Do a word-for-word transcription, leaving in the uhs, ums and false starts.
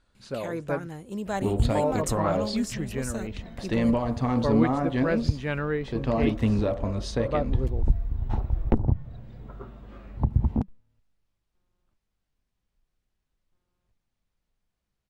So Carrie Bonner. Anybody? We'll take the prize. Future generation. Stand by times the margins to tidy things up on the second.